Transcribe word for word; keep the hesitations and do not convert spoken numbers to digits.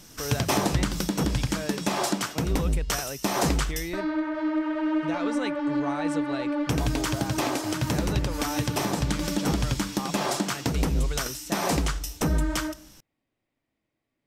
for that moment, because when you look at that like time period, that was like rise of like mumble rap. That was like the rise of this new genre of pop that was kind of taking over. That was sounding